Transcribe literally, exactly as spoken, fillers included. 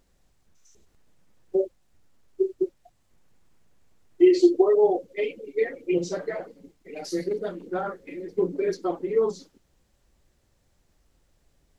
Y su juego en Miguel lo saca en la segunda mitad en estos tres partidos.